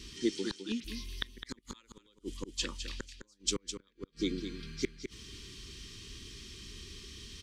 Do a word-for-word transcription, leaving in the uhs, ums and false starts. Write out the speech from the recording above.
people happy and become part of the local culture. That's why I enjoy working here.